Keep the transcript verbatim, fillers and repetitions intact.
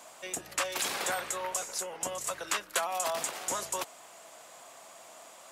Gotta go up to a motherfucker lift off.